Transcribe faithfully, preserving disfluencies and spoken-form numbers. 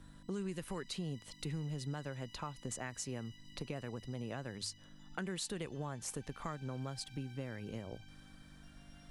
Louis the Fourteenth, to whom his mother had taught this axiom, together with many others, understood at once that the cardinal must be very ill.